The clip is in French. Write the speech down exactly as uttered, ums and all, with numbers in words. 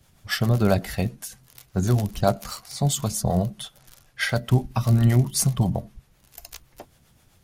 Chemin de la Crête, zéro quatre, cent soixante Château-Arnoux-Saint-Auban